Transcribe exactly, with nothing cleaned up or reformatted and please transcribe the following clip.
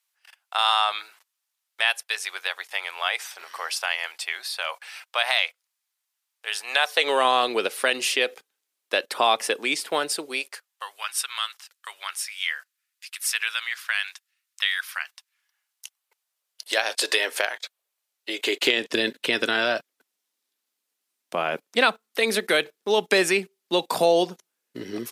Um, Matt's busy with everything in life, and of course I am too, so, but hey, there's nothing wrong with a friendship that talks at least once a week, or once a month, or once a year. If you consider them your friend, they're your friend. Yeah, it's a damn fact. You can't, can't deny that. But, you know, things are good. A little busy, a little cold. Mm-hmm.